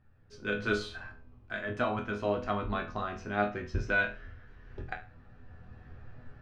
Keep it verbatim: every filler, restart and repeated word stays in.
that just, I dealt with this all the time with my clients and athletes, is that